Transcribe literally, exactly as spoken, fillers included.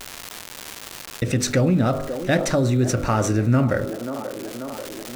If it's going up, that tells you it's a positive number.